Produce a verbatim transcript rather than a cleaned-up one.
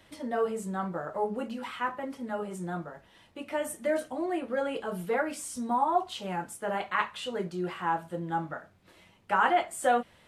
To know his number, or would you happen to know his number? Because there's only really a very small chance that I actually do have the number. Got it? So